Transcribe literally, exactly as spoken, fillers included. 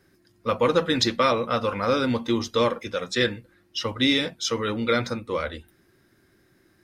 La porta principal, adornada de motius d'or i d'argent, s'obria sobre un gran santuari.